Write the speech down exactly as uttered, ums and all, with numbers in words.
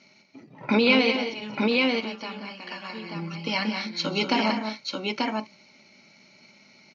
Mila bederatziehun eta hamaika urtean, sobietar bat